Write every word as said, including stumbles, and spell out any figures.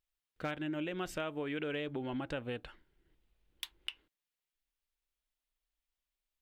Kar neno lee ma Tsavo yudore e boma ma Taveta.